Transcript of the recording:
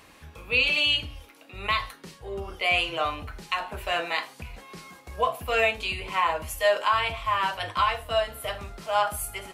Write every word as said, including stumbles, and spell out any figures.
Really, Mac all day long. I prefer Mac. What phone do you have? So I have an iPhone seven Plus. This is